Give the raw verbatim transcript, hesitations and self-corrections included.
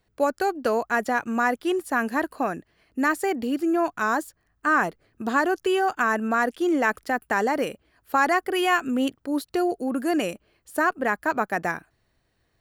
ᱯᱚᱛᱚᱵ ᱫᱚ ᱟᱡᱟᱜ ᱢᱟᱨᱠᱤᱱ ᱥᱟᱸᱜᱷᱟᱨ ᱠᱷᱚᱱ ᱱᱟᱥᱮ ᱰᱷᱤᱨᱧᱚᱜ ᱟᱸᱥ ᱟᱨ ᱵᱷᱟᱨᱚᱛᱤᱭᱚ ᱟᱨ ᱢᱟᱨᱠᱤᱱ ᱞᱟᱠᱪᱟᱨ ᱛᱟᱞᱟᱨᱮ ᱯᱷᱟᱨᱟᱠ ᱨᱮᱭᱟᱜ ᱢᱤᱫ ᱯᱩᱥᱴᱟᱹᱣ ᱩᱨᱜᱟᱹᱱ ᱮ ᱥᱟᱵ ᱨᱟᱠᱟᱵ ᱟᱠᱟᱫᱟ ᱾